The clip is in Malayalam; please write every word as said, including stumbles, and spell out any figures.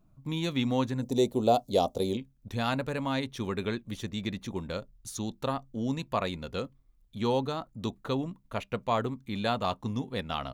ആത്മീയ വിമോചനത്തിലേക്കുള്ള യാത്രയിൽ ധ്യാനപരമായ ചുവടുകൾ വിശദീകരിച്ചുകൊണ്ട് സൂത്ര ഊന്നിപ്പറയുന്നത് യോഗ ദുഃഖവും കഷ്ടപ്പാടും ഇല്ലാതാക്കുന്നുവെന്നാണ്.